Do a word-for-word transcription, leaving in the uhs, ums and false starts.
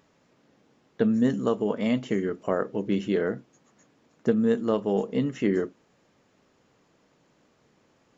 The mid-level anterior part will be here. The mid-level inferior